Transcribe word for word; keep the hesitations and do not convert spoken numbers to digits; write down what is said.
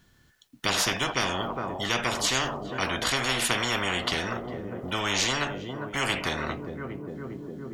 Par ses deux parents, il appartient à de très vieilles familles américaines, d'origine puritaine.